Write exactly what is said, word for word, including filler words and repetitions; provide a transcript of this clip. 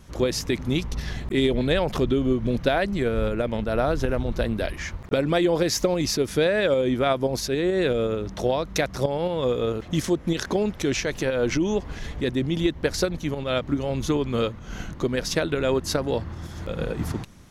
Prouesse technique et on est entre deux montagnes, euh, la Mandalase et la montagne d'Aïch. Ben, le maillon restant il se fait, euh, il va avancer euh, trois, quatre ans. Euh, il faut tenir compte que chaque jour il y a des milliers de personnes qui vont dans la plus grande zone euh, commerciale de la Haute-Savoie. Euh, il faut